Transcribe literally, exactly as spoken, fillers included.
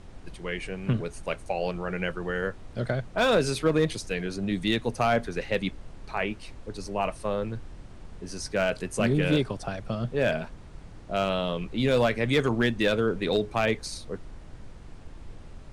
situation hmm. with like Fallen running everywhere. Okay. Oh, it's just really interesting. There's a new vehicle type. There's a heavy pike, which is a lot of fun. It's just got it's like new a vehicle type, huh? Yeah. Um, you know, like have you ever rid the other the old pikes or